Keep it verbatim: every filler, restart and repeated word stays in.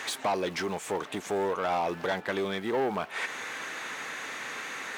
spalla e Juno quarantaquattro al Brancaleone di Roma.